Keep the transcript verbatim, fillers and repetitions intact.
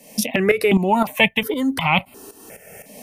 and make a more effective impact